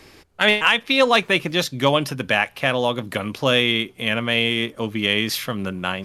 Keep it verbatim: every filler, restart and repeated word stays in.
I mean, I feel like they could just go into the back catalog of Gunplay anime O V As from the nineties.